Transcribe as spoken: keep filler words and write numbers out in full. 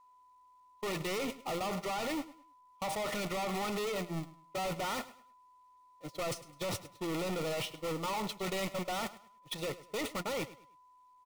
for a day. I love driving. How far can I drive one day and drive back? And so I suggested to Linda that I should go to the mountains for a day and come back. And she's like, stay for a night.